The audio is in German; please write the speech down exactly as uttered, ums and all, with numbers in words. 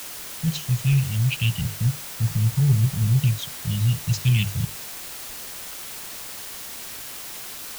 Kurz vor Feierabend stellt der Trupp, wovon Poe mit einer Mittagspause eskaliert wird.